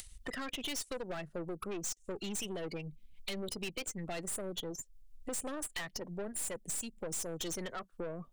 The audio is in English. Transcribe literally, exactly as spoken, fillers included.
The cartridges for the rifle were greased for easy loading and were to be bitten by the soldiers. This last act at once set the sepoy soldiers in an uproar.